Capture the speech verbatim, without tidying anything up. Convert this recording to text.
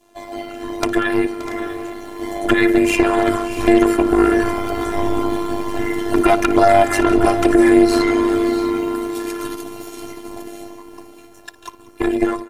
A great, great big show, beautiful word. I've got the blacks and I've got the grays. Here we go.